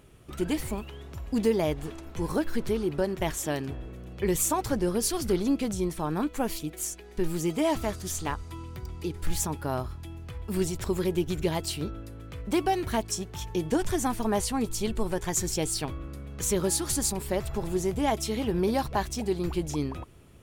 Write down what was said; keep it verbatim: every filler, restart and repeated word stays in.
des fonds ou de l'aide pour recruter les bonnes personnes. Le centre de ressources de LinkedIn for Non-Profits peut vous aider à faire tout cela et plus encore. Vous y trouverez des guides gratuits, des bonnes pratiques et d'autres informations utiles pour votre association. Ces ressources sont faites pour vous aider à tirer le meilleur parti de LinkedIn.